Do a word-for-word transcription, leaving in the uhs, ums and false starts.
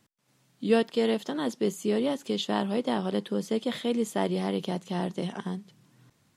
یاد گرفتن از بسیاری از کشورهای در حال توسعه که خیلی سریع حرکت کرده اند